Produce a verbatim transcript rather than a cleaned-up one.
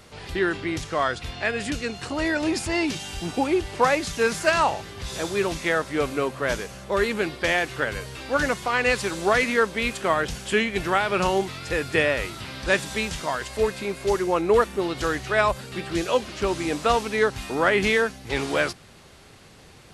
here at Beach Cars. And as you can clearly see, we price to sell. And we don't care if you have no credit or even bad credit. We're going to finance it right here at Beach Cars so you can drive it home today. That's Beach Cars, fourteen forty-one North Military Trail between Okeechobee and Belvedere, right here in West.